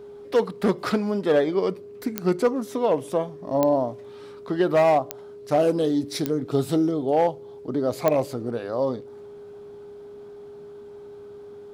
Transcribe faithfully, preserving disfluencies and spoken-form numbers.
또 더 큰 문제가 이거 어떻게 걷잡을 수가 없어. 어, 그게 다 자연의 이치를 거스르고 우리가 살아서 그래요.